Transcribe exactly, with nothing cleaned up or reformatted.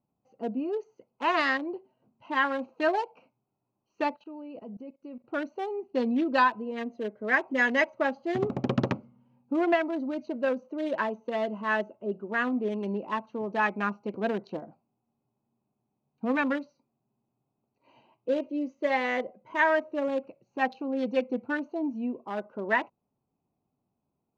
abuse, and paraphilic, sexually addictive persons, then you got the answer correct. Now, next question. Who remembers which of those three I said has a grounding in the actual diagnostic literature? Who remembers? If you said paraphilic, sexually addicted persons, you are correct.